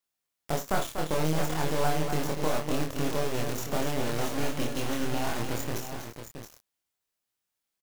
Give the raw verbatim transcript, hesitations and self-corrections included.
As such, failures underlying principle of being people will discover will not be given law and business.